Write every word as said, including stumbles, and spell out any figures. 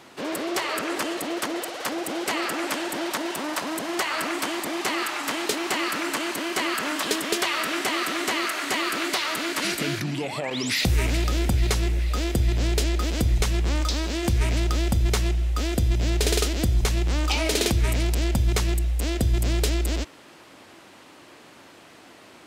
The Harlem Shake.